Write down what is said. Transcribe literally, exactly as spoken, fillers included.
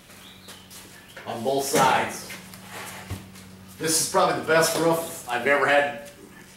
on both sides. This is probably the best roof I've ever had